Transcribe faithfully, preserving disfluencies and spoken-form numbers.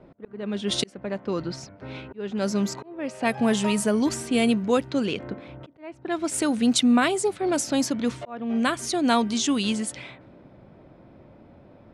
Programa Justiça para Todos. E hoje nós vamos conversar com a juíza Luciane Bortoleto, que traz para você, ouvinte, mais informações sobre o Fórum Nacional de Juízes